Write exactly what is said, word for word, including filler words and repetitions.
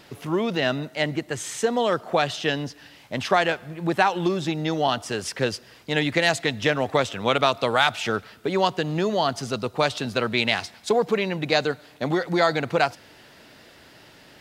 through them and get the similar questions and try to, without losing nuances, because, you know, you can ask a general question, what about the rapture? But you want the nuances of the questions that are being asked. So we're putting them together, and we're, we are going to put out